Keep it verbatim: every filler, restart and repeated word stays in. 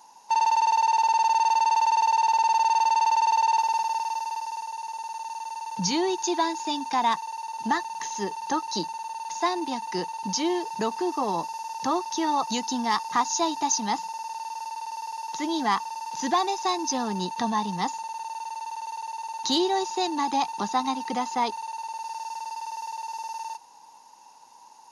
じゅういちばん線からマックストキさんびゃくじゅうろくごう東京行きが発車いたします。次は燕三条に停まります。黄色い線までお下がりください。